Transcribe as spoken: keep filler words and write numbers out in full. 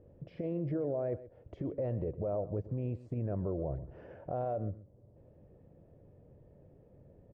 change your life to end it? Well, with me, C number one. Um,